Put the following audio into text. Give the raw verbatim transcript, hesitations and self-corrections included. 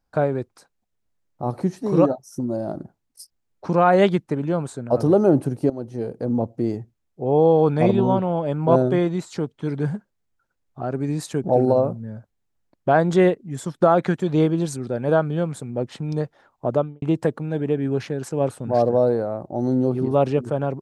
Kaybetti. Hak üç de Kura iyiydi aslında yani. Kura'ya gitti biliyor musun abi? Hatırlamıyorum Türkiye maçı Mbappe'yi. Oo neydi lan Arda'nın. o? He, Mbappe'ye diz çöktürdü. Harbi diz çöktürdü valla. adam ya. Bence Yusuf daha kötü diyebiliriz burada. Neden biliyor musun? Bak şimdi adam milli takımda bile bir başarısı var Var sonuçta. var ya. Onun yok Yıllarca eski. Fener